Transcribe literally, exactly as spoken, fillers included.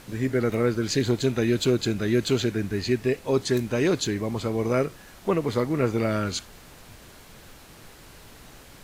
Participen a través del seis ochenta y ocho, ochenta y ocho, setenta y siete, ochenta y ocho y vamos a abordar, bueno, pues algunas de las